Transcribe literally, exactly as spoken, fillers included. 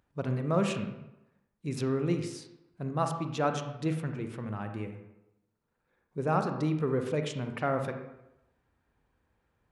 But an emotion is a release and must be judged differently from an idea. Without a deeper reflection and clarification,